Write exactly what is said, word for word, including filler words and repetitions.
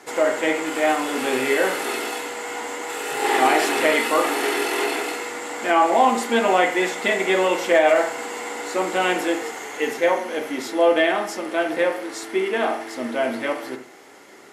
Start taking it down a little bit here. Nice taper. Now, a long spindle like this, you tend to get a little chatter. Sometimes it's, it's helpful if you slow down. Sometimes it helps it speed up. Sometimes it helps it